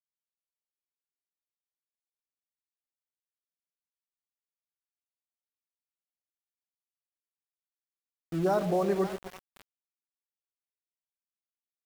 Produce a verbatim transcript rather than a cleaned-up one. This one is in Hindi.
यार बॉलीवुड